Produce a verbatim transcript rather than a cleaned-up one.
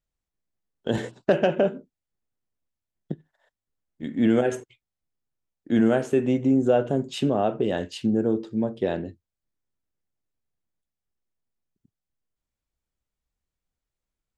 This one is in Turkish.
Üniversite, üniversite dediğin zaten çim abi, yani çimlere oturmak yani.